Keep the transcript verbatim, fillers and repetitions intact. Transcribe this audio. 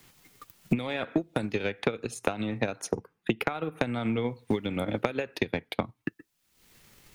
Neuer Operndirektor ist Daniel Herzog, Ricardo Fernando wurde neuer Ballettdirektor.